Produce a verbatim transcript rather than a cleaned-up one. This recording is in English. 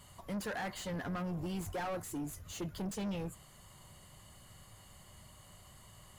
Interaction among these galaxies should continue